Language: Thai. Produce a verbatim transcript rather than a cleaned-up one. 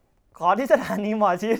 ขอที่สถานีหมอชิด